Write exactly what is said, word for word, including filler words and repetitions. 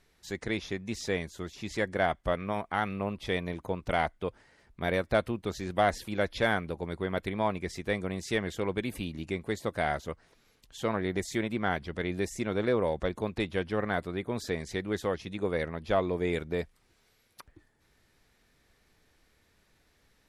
Se cresce il dissenso ci si aggrappa no, a non c'è nel contratto, ma in realtà tutto si va sfilacciando come quei matrimoni che si tengono insieme solo per i figli, che in questo caso sono le elezioni di maggio per il destino dell'Europa, il conteggio aggiornato dei consensi ai due soci di governo giallo-verde.